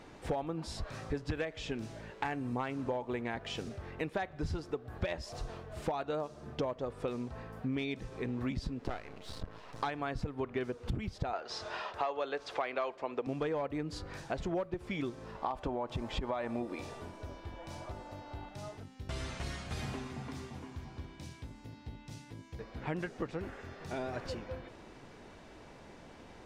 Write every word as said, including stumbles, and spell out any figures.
performance, his direction, and mind-boggling action. In fact, this is the best father-daughter film made in recent times. I myself would give it three stars. However, let's find out from the Mumbai audience as to what they feel after watching Shivaya movie. one hundred percent uh, अच्छी